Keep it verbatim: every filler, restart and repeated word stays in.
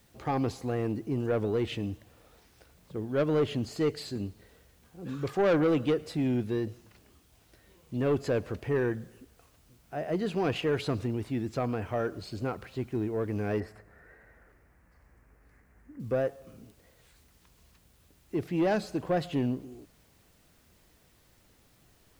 promised land in Revelation. So Revelation six, and before I really get to the notes I've prepared, I, I just want to share something with you that's on my heart. This is not particularly organized. But if you ask the question,